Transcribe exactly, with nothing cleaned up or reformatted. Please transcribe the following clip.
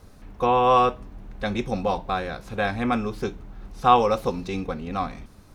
ก็อย่างที่ผมบอกไปอ่ะแสดงให้มันรู้สึกเศร้าและสมจริงกว่านี้หน่อย